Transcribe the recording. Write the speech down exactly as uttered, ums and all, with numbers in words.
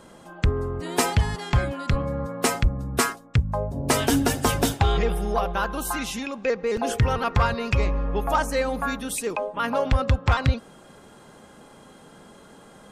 Revoada do sigilo, bebê, não explana pra ninguém. Vou fazer um vídeo seu, mas não mando pra ninguém.